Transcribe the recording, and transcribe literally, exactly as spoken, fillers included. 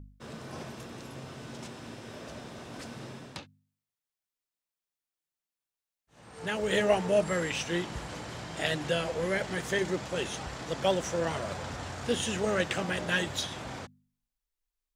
Now we're here on Mulberry Street, and uh, we're at my favorite place, La Bella Ferrara. This is where I come at nights